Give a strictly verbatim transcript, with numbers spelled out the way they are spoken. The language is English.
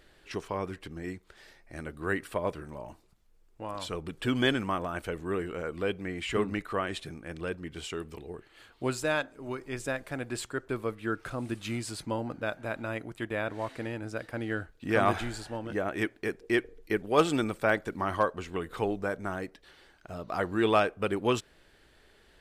father to me and a great father-in-law. Wow. So, but two men in my life have really uh, led me, showed mm. me Christ and, and led me to serve the Lord. Was that, is that kind of descriptive of your come to Jesus moment that, that night with your dad walking in? Is that kind of your yeah. come to Jesus moment? Yeah, it, it, it, it wasn't in the fact that my heart was really cold that night. Uh, I realized, but it was